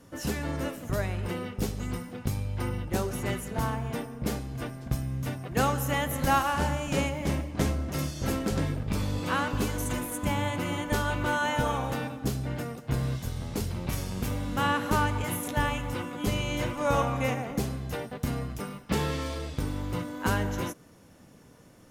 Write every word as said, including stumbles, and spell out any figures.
To the frame. No sense lying. No sense lying. I'm used to standing on my own. My heart is slightly broken.